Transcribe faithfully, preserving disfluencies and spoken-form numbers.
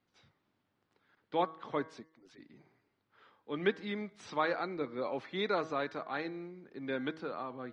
Dort kreuzigten sie ihn. Und mit ihm zwei andere, auf jeder Seite einen, in der Mitte aber